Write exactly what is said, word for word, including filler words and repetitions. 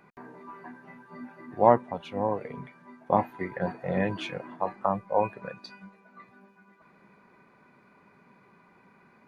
While patrolling, Buffy and Angel have an argument.